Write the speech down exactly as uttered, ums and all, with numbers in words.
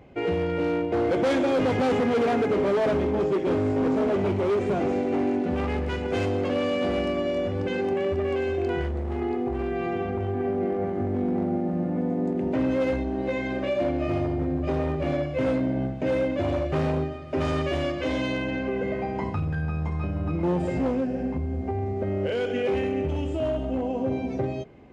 Le pueden dar un aplauso muy grande, por favor, a mis músicos, que son los melodistas. No sé